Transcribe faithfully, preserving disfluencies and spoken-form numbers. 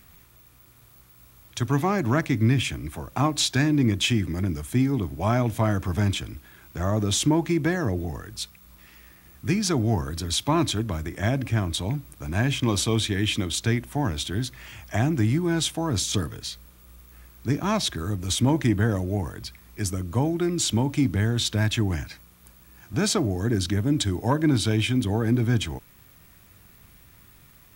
To provide recognition for outstanding achievement in the field of wildfire prevention, there are the Smokey Bear Awards. These awards are sponsored by the Ad Council, the National Association of State Foresters, and the U S Forest Service. The Oscar of the Smokey Bear Awards is the Golden Smokey Bear Statuette. This award is given to organizations or individuals